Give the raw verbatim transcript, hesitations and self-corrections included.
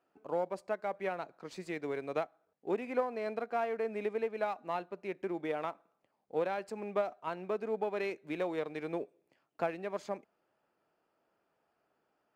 Robusta കാപ്പിയാണ് കൃഷി ചെയ്തു വരുന്നത്. ഒരു കിലോ നേന്ത്രക്കായയുടെ നിലവിലെ വില നാൽപ്പത്തി എട്ട് രൂപയാണ്. ഒരാഴ്ച മുൻപ് അൻപത് രൂപ വരെ വില ഉയർന്നിരുന്നു. കഴിഞ്ഞ വർഷം